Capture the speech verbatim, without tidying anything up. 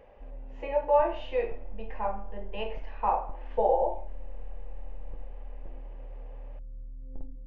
Singapore should become the next hub for